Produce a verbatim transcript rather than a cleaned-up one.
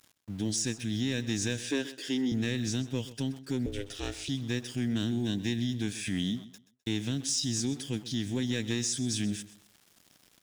dont cette liée à des affaires criminelles importantes comme du trafic d'êtres humains ou un délit de fuite, et vingt-six autres qui voyaguaient sous une